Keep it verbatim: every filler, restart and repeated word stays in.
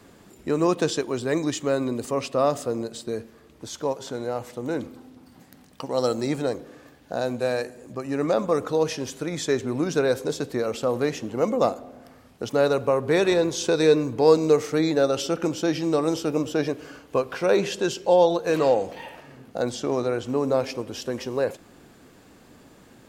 You'll notice it was the Englishmen in the first half and it's the, the Scots in the afternoon, rather in the evening. And uh, But you remember Colossians three says we lose our ethnicity, our salvation. Do you remember that? There's neither barbarian, Scythian, bond nor free, neither circumcision nor uncircumcision, but Christ is all in all. And so there is no national distinction left.